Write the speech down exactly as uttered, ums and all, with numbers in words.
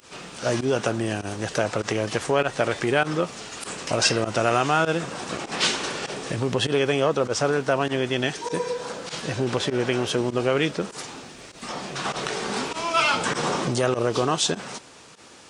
ayuda también, ya está prácticamente fuera, está respirando. Ahora se levantará la madre. Es muy posible que tenga otro, a pesar del tamaño que tiene este. Es muy posible que tenga un segundo cabrito. Ya lo reconoce.